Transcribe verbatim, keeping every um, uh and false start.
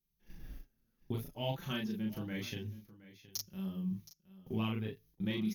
with all kinds of information. Um, a lot of it maybe